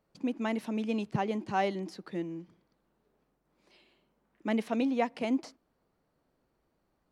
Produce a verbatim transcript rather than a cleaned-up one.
mit meiner Familie in Italien teilen zu können. Meine Familie kennt